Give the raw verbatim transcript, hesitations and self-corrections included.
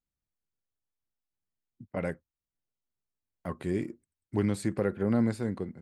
Para, ok. Bueno, sí, para crear una mesa de encuentro.